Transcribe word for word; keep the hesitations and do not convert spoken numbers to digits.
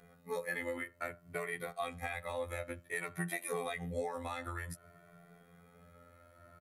Well, anyway, we, I don't need to unpack all of that, but in a particular, like, warmongering